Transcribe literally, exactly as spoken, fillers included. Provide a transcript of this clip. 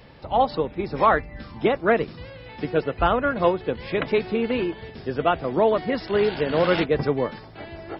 It's also a piece of art. Get ready, because the founder and host of Chip Tape T V is about to roll up his sleeves in order to get to work.